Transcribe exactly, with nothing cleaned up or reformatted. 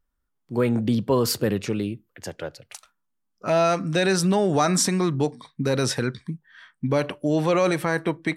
going deeper spiritually, et cetera, et cetera? Uh, there is no one single book that has helped me. But overall, if I had to pick